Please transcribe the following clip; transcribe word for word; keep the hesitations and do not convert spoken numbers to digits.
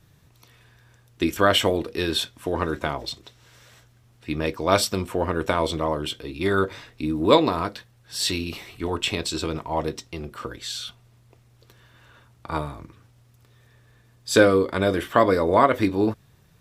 The threshold is four hundred thousand dollars. If you make less than four hundred thousand dollars a year, you will not see your chances of an audit increase. Um, so I know there's probably a lot of people